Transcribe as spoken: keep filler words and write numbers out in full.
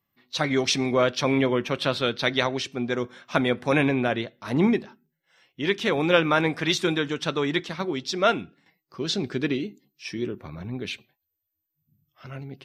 자기 욕심과 정욕을 쫓아서 자기 하고 싶은 대로 하며 보내는 날이 아닙니다. 이렇게 오늘날 많은 그리스도인들조차도 이렇게 하고 있지만 그것은 그들이 주의를 범하는 것입니다. 하나님의